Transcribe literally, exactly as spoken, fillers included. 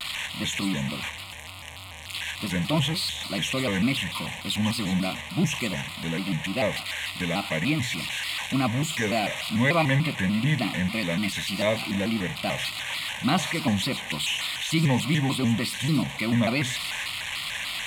destruyéndola. Desde entonces, la historia de México es una segunda búsqueda de la identidad, de la apariencia, una búsqueda nuevamente tendida entre la necesidad y la libertad. Más que conceptos, signos vivos de un destino que una vez